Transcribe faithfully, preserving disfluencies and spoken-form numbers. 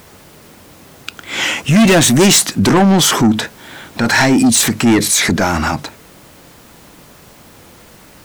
Judas wist drommels goed dat hij iets verkeerds gedaan had.